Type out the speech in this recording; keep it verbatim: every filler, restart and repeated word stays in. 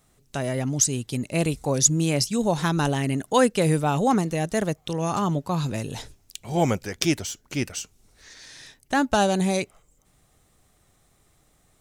ja musiikin erikoismies Juho Hämäläinen. Oikein hyvää huomenta ja tervetuloa Aamukahvelle. Huomenta ja kiitos, kiitos. Tämän päivän hei